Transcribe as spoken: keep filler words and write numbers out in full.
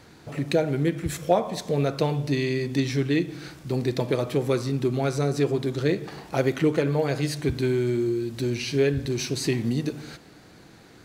Plus calme mais plus froid puisqu'on attend des, des gelées, donc des températures voisines de moins un à zéro degré, avec localement un risque de, de gel de chaussée humide.